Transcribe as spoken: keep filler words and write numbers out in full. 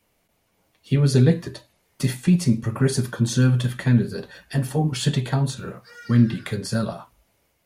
He was elected, defeating Progressive Conservative candidate and former city councillor Wendy Kinsella.